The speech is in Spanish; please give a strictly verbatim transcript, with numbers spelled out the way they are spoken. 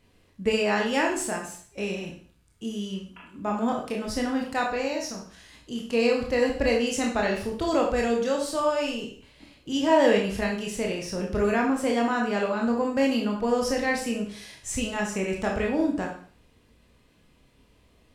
de alianzas, eh, y vamos, que no se nos escape eso, y que ustedes predicen para el futuro. Pero yo soy hija de Beni Franqui Cerezo. El programa se llama Dialogando con Beni, y no puedo cerrar sin, sin hacer esta pregunta.